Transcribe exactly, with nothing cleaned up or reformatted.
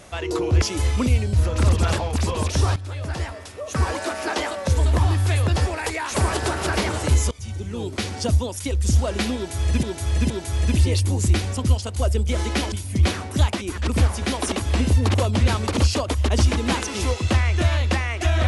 Pas les corriger, mon ennemi sonne comme un renfort. Je vois les la merde, je vois les côtes la merde, je vends pas mes fesses même pour la liard. Je vois les côtes la merde, c'est sorti de l'ombre. J'avance quel que soit le nombre de bombes, de bombes, de pièges posés. S'enclenche la troisième guerre des clans, ils fuient. Traqué, l'offensive lancée, mon fou comme une arme de choc, agit des masques.